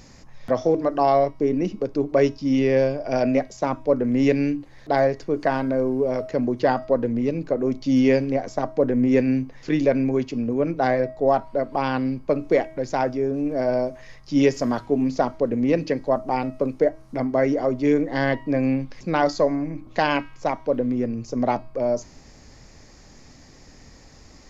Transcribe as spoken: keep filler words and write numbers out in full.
រហូតមកដល់ពេលនេះបើទោះបីជាអ្នកសារព័ត៌មានដែលធ្វើការនៅកម្ពុជាព័ត៌មានក៏ដូចជាអ្នកសារព័ត៌មាន freelance មួយចំនួនដែលគាត់បានពឹងពាក់ដោយសារយើងជាសមាគមសារព័ត៌មានចឹងគាត់បានពឹងពាក់ដើម្បីឲ្យយើងអាចនឹងស្នើសុំកាតសារព័ត៌មានសម្រាប់